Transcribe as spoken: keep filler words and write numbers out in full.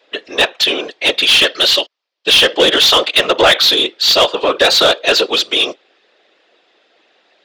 Neptune anti-ship missile. The ship later sunk in the Black Sea, south of Odessa, as it was being